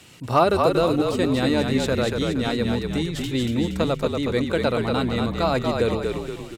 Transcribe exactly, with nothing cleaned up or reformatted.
ಭಾರತದ ಮುಖ್ಯ ನ್ಯಾಯಾಧೀಶರಾಗಿ ನ್ಯಾಯಮೂರ್ತಿ ಶ್ರೀ ನೂಥಲಪತಿ ವೆಂಕಟರಮಣ ನೇಮಕ ಆಗಿದ್ದರು.